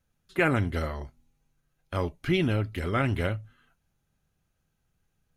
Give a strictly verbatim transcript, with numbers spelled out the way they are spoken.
galangal, Alpina galanga,